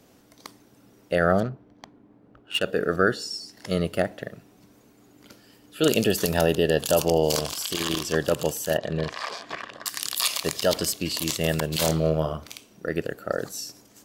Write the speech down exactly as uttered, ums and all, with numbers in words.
Aron, Shuppet Reverse, and a Cacturn. It's really interesting how they did a double series or double set in the, the Delta species and the normal uh, regular cards.